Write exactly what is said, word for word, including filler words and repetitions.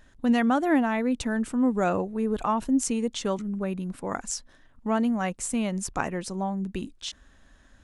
When their mother and I returned from a row, we would often see the children waiting for us, running like sand spiders along the beach.